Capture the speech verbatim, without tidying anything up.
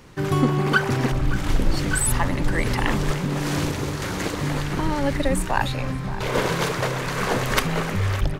She's having a great time. Oh, look at her splashing.